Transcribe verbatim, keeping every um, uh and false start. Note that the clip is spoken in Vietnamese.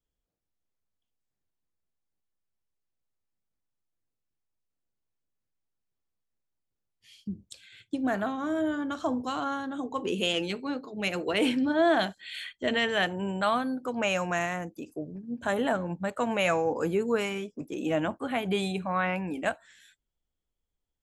Nhưng mà nó nó không có nó không có bị hèn giống cái con mèo của em á, cho nên là nó con mèo mà chị cũng thấy là mấy con mèo ở dưới quê của chị là nó cứ hay đi hoang gì đó.